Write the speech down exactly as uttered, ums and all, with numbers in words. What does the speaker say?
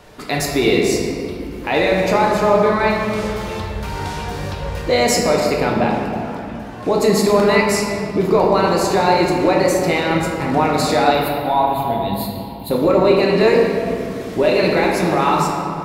And spears. Have you ever tried to throw a boomerang? They're supposed to come back. What's in store next? We've got one of Australia's wettest towns and one of Australia's wildest rivers. So what are we going to do? We're going to grab some rafts